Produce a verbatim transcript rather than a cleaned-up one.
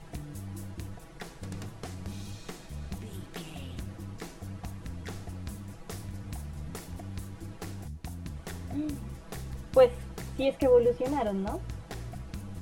Pues sí, es que evolucionaron, ¿no?